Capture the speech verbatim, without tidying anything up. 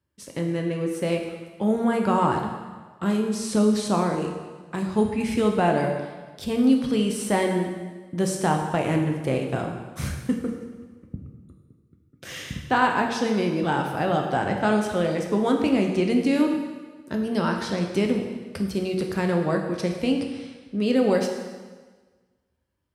And then they would say, "Oh my God, I am so sorry. I hope you feel better. Can you please send the stuff by end of day though?" That actually made me laugh. I love that. I thought it was hilarious. But one thing I didn't do, I mean, no, actually I did continue to kind of work, which I think made it worse.